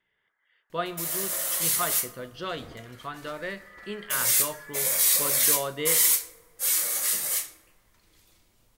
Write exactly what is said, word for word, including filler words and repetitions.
با این وجود میخواید که تا جایی که امکان داره این اهداف رو با داده